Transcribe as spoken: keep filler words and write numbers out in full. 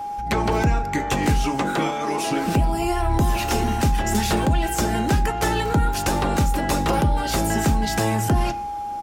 Говорят, какие же вы хорошие. Белые ромашки с нашей улицы накатали нам, что у нас с тобой получится. Солнечные зайки.